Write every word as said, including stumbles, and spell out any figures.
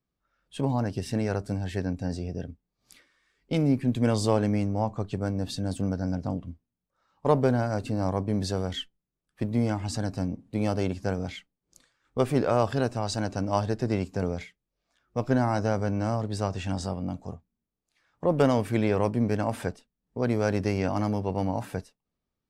Sübhaneke, seni yarattığın her şeyden tenzih ederim. İnni kuntu minez zalimin, muhakkak ki ben nefsine zulmedenlerden oldum. Rabbena atina, Rabbim bize ver. Fid dünya haseneten, dünyada iyilikler ver. Ve fil ahirete haseneten, ahirette de iyilikler ver. Ve qina azaben nar, bizi ateşin azabından koru. Rabbena ufili, Rabbim beni affet. Ve li valideyye, anamı babamı affet.